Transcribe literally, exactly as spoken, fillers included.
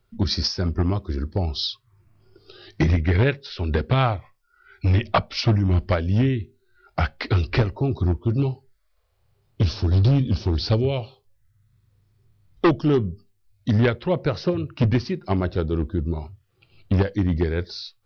aussi simplement que je le pense. Éric Guérette, son départ, n'est absolument pas lié à un quelconque recrutement. Il faut le dire, il faut le savoir. Au club, il y a trois personnes qui décident en matière de recrutement. Il y a Éric Guérette,